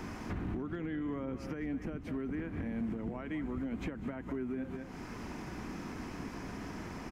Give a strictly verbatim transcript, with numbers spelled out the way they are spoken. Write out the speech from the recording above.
We're going to uh, stay in touch with you, and uh, Whitey, we're going to check back with you